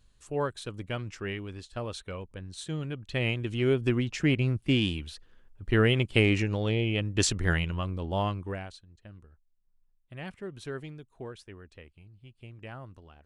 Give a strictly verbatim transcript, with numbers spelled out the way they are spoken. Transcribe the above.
forks of the gum tree with his telescope, and soon obtained a view of the retreating thieves, appearing occasionally and disappearing among the long grass and timber. And after observing the course they were taking, he came down the ladder